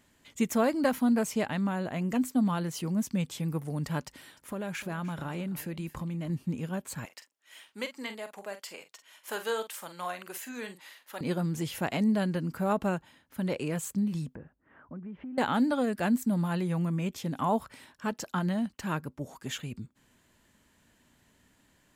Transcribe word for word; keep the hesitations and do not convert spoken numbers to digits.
Sie zeugen davon, dass hier einmal ein ganz normales junges Mädchen gewohnt hat, voller Schwärmereien für die Prominenten ihrer Zeit. Mitten in der Pubertät, verwirrt von neuen Gefühlen, von ihrem sich verändernden Körper, von der ersten Liebe. Und wie viele andere ganz normale junge Mädchen auch, hat Anne Tagebuch geschrieben.